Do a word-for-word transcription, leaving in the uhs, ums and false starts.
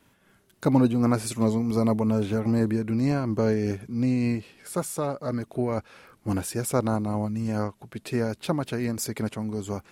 Kama unajiunga nasi, tunazungumza na Bwana Germain Biadunia ambaye ni sasa amekuwa mwanasiasa na anawania kupitia chama cha E N C kinachoongozwa